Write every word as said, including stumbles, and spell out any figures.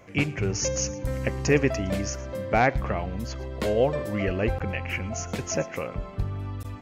interests, activities, backgrounds, or real-life connections, et cetera.